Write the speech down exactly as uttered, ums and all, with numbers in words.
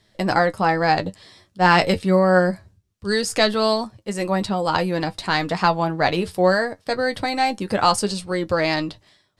in the article I read that if your brew schedule isn't going to allow you enough time to have one ready for February twenty-ninth, you could also just rebrand